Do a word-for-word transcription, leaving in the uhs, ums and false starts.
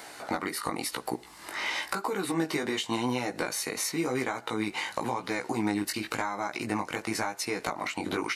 na Bliskom istoku. Kako razumeti objašnjenje da se svi ovi ratovi vode u ime ljudskih prava i demokratizacije tamošnjih društva?